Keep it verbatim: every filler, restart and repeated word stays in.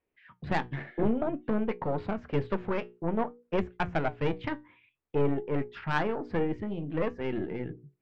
O sea, un montón de cosas que esto fue, uno es hasta la fecha, el, el trial, se dice en inglés, el, el